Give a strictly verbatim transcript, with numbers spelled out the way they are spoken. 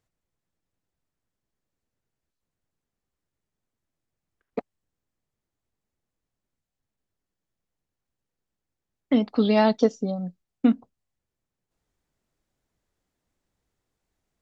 Evet, kuzuyu herkes yiyemiyor. Hı.